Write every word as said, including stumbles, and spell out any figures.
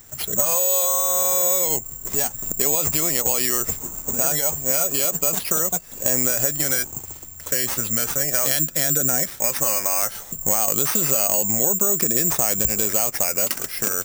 Oh! Yeah, it was doing it while you were... There you go. Yeah, yep, that's true. And the head unit face is missing. Was, and and a knife. Well, that's not a knife. Wow, this is uh, more broken inside than it is outside, that's for sure.